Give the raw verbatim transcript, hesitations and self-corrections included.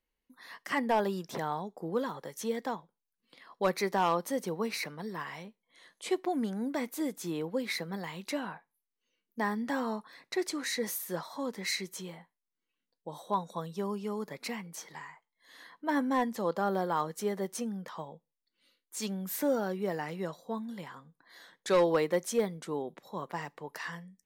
看到了一条古老的街道，我知道自己为什么来，却不明白自己为什么来这儿。难道这就是死后的世界？我晃晃悠悠地站起来，慢慢走到了老街的尽头。景色越来越荒凉，周围的建筑破败不堪，